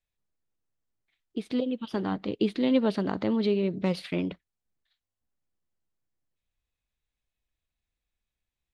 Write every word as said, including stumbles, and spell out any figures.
इसलिए नहीं पसंद आते, इसलिए नहीं पसंद आते मुझे ये बेस्ट फ्रेंड।